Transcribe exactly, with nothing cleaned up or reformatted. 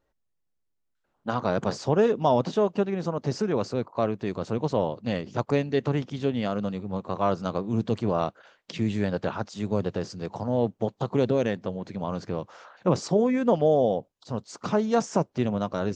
なんかやっぱりそれ、まあ私は基本的にその手数料がすごいかかるというか、それこそね、ひゃくえんで取引所にあるのにもかかわらず、なんか売るときはきゅうじゅうえんだったりはちじゅうごえんだったりするんで、このぼったくりはどうやねんと思うときもあるんですけど、やっぱそういうのも、その使いやすさっていうのもなんかあれ